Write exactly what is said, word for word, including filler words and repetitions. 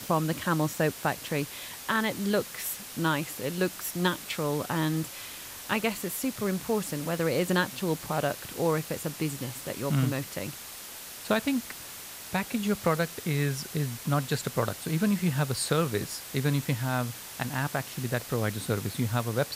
from the Camel Soap Factory, and it looks nice, it looks natural, and I guess it's super important whether it is an actual product or if it's a business that you're mm. promoting. So I think package your product is is not just a product. So even if you have a service, even if you have an app actually that provides a service, you have a website